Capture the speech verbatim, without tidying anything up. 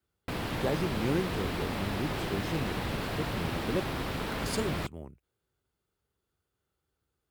کیازِ میٲنۍ طالبہِ علمن وُچھ سوشل میڈیاہس پیٹھ مختلف اصل مضمون۔